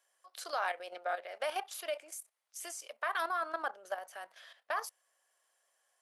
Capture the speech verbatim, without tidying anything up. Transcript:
Tuttular beni böyle ve hep sürekli siz ben onu anlamadım zaten. Ben